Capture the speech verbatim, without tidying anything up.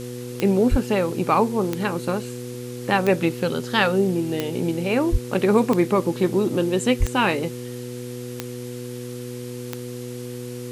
en motorsav i baggrunden her hos os. Der er ved at blive fældet træ ude i min, øh, i min have, og det håber vi på at kunne klippe ud, men hvis ikke, så, øh,